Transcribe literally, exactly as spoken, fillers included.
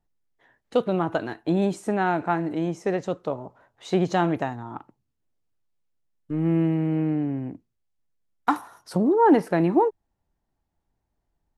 ちょっとまたな、陰湿な感じ、陰湿でちょっと不思議ちゃんみたいな。うーん。あ、そうなんですか。日本